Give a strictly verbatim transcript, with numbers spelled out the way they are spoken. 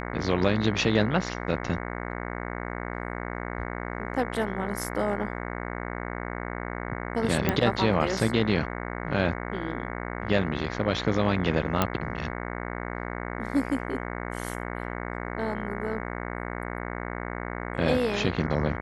E, zorlayınca bir şey gelmez ki zaten. Tabii canım, orası doğru. Yani Çalışmıyor geleceği kafam varsa diyorsun. geliyor. Evet. Hmm. Gelmeyecekse başka zaman gelir. Ne yapayım yani? Anladım. Evet, bu İyi. şekilde oluyor.